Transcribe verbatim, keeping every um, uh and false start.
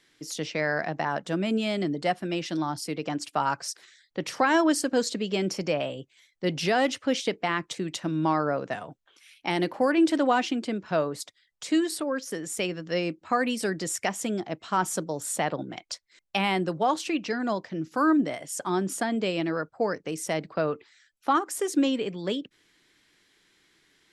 to share about Dominion and the defamation lawsuit against Fox. The trial was supposed to begin today. The judge pushed it back to tomorrow, though. And according to the Washington Post, two sources say that the parties are discussing a possible settlement. And the Wall Street Journal confirmed this on Sunday in a report. They said, quote, Fox has made a late